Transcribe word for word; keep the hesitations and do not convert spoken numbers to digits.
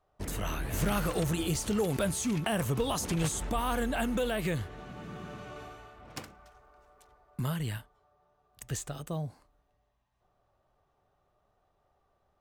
Vragen. Vragen over je eerste loon, pensioen, erven, belastingen, sparen en beleggen. Maar ja, het bestaat al.